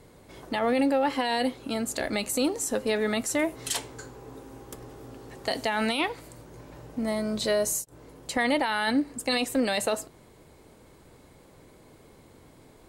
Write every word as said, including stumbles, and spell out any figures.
Now we're going to go ahead and start mixing. So if you have your mixer, put that down there, and then just turn it on. It's going to make some noise. I'll